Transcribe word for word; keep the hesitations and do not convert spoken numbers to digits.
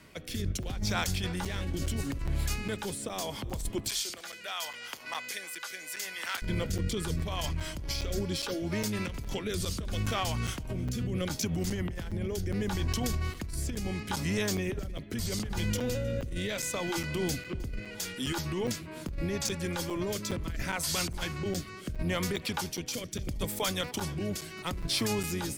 Kitu acha akili yangu tu niko sawa, wasikutishe na madawa, mapenzi penzini hadi napoteza power, ushauri shaurini na mkoleza kama kawa, kumtibu na mtibu mimi, aniloge mimi tu, simu mpigieni ila napiga mimi tu. Yes I will do, you do, nite jina lolote, my husband my boo, niambie kitu chochote nitafanya tu boo. I'm choosy,